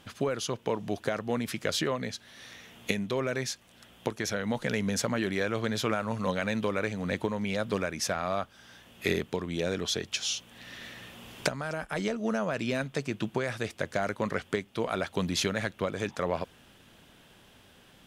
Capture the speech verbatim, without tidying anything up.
esfuerzos por buscar bonificaciones en dólares, porque sabemos que la inmensa mayoría de los venezolanos no gana en dólares en una economía dolarizada eh, por vía de los hechos. Tamara, ¿hay alguna variante que tú puedas destacar con respecto a las condiciones actuales del trabajo?